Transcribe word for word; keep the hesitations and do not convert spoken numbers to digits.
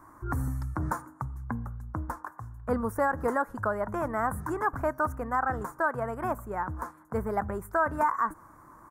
El Museo Arqueológico de Atenas tiene objetos que narran la historia de Grecia, desde la prehistoria hasta